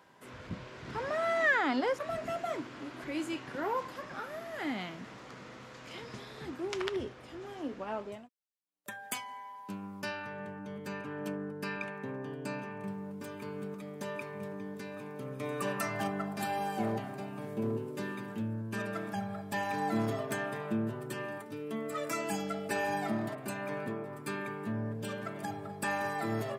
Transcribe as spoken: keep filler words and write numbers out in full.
Come on, let's come on, come on. You crazy girl, come on. Come on, go eat. Come on, you wild animal.